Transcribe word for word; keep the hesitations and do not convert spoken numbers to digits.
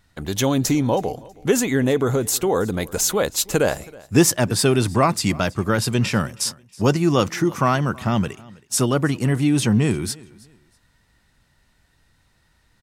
To join T-Mobile, visit your neighborhood store to make the switch today. This episode is brought to you by Progressive Insurance. Whether you love true crime or comedy, celebrity interviews or news,